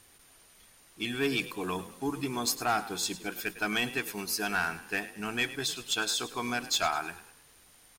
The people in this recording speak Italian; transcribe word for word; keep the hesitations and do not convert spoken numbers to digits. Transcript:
Il veicolo, pur dimostratosi perfettamente funzionante, non ebbe successo commerciale.